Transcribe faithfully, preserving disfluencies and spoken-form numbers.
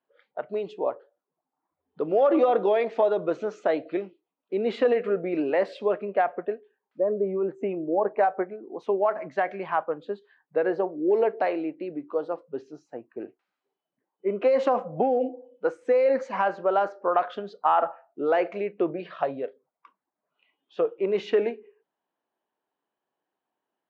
That means what? The more you are going for the business cycle, initially it will be less working capital, then you will see more capital. So what exactly happens is there is a volatility because of business cycle. In case of boom, the sales as well as productions are likely to be higher. So initially